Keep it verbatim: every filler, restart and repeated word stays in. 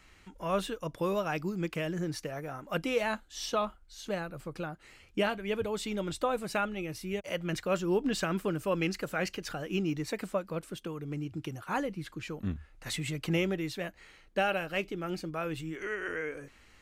også at prøve at række ud med kærlighedens stærke arm. Og det er så svært at forklare. Jeg, jeg vil dog sige, når man står i forsamlinger og siger, at man skal også åbne samfundet for, at mennesker faktisk kan træde ind i det, så kan folk godt forstå det. Men i den generelle diskussion, mm. der synes jeg, knæme det er svært. Der er der rigtig mange, som bare vil sige, øh,